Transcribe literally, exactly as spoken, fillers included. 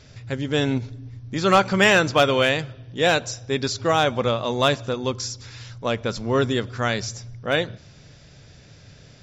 Have you been, these are not commands, by the way, yet they describe what a, a life that looks like that's worthy of Christ, right?